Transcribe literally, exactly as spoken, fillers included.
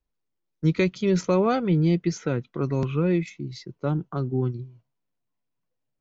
Никакими словами не описать продолжающиеся там агонии.